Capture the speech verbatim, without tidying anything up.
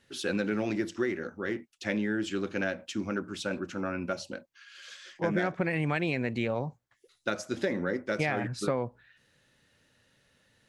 And then it only gets greater, right? ten years, you're looking at two hundred percent return on investment. Well, and if you're not putting any money in the deal. That's the thing, right? That's yeah. How so